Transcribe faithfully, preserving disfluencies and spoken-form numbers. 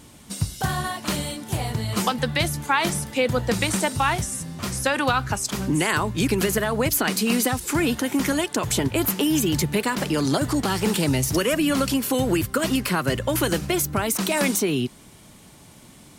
Want the best price paired with the best advice? So do our customers. Now you can visit our website to use our free click and collect option. It's easy to pick up at your local bargain chemist. Whatever you're looking for, we've got you covered, or for the best price guaranteed.